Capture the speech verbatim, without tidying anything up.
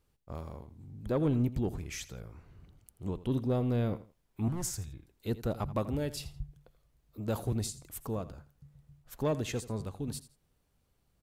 довольно неплохо, я считаю. Вот, тут главная мысль – это обогнать доходность вклада. Вклада сейчас у нас доходность